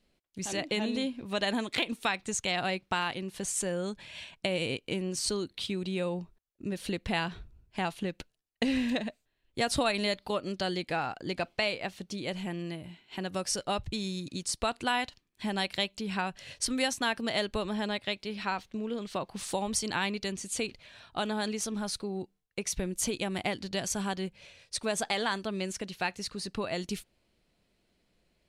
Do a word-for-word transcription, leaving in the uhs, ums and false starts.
Vi ser han, endelig, han... hvordan han rent faktisk er, og ikke bare en facade af en sød cutio med flip her. Herflip. Jeg tror egentlig, at grunden, der ligger, ligger bag, er fordi, at han, øh, han er vokset op i, i et spotlight. Han har ikke rigtig har, som vi har snakket med albumet, han har ikke rigtig haft muligheden for at kunne forme sin egen identitet. Og når han ligesom har skulle eksperimentere med alt det der, så har det skulle være så alle andre mennesker, de faktisk kunne se på alle de